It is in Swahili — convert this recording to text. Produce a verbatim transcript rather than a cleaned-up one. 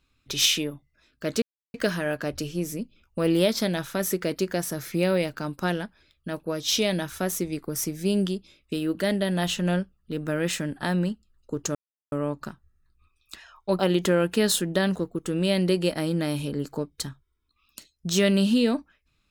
tishio. Katika harakati hizi, waliacha nafasi katika safu yao ya Kampala na kuachia nafasi vikosi vingi vya Uganda National Liberation Army kutoroka. Alitorokea Sudan kwa kutumia ndege aina ya helikopta. Jioni hiyo,